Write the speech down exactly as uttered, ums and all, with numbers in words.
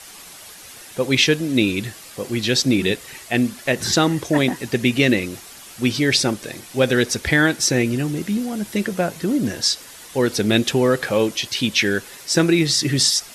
but we shouldn't need, but we just need it. And at some point at the beginning, we hear something, whether it's a parent saying, you know, maybe you want to think about doing this, or it's a mentor, a coach, a teacher, somebody who's, who's